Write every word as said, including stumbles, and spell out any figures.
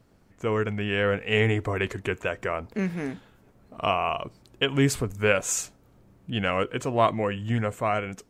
throw it in the air and anybody could get that gun. Mm-hmm. Uh, at least with this, you know, it's a lot more unified and it's